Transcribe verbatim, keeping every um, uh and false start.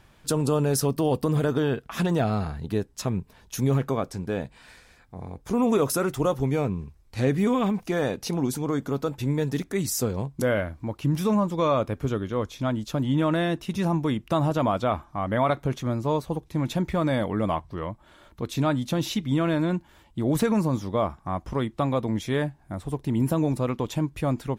정전에서도 어떤 활약을 하느냐 이게 참 중요할 것 같은데 어, 프로농구 역사를 돌아보면 데뷔와 함께 팀을 우승으로 이끌었던 빅맨들이 꽤 있어요. 네, 뭐 김주성 선수가 대표적이죠. 지난 이천이 년에 티지 삼부에 입단하자마자 아, 맹활약 펼치면서 소속팀을 챔피언에 올려놨고요. 또 지난 이천십이 년에는 이 오세근 선수가 아, 프로 입단과 동시에 소속팀 인상공사를 또 챔피언 트로피